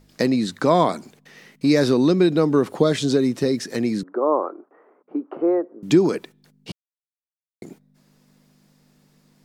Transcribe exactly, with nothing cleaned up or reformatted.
and he's gone. He has a limited number of questions that he takes, and he's gone. He can't do it.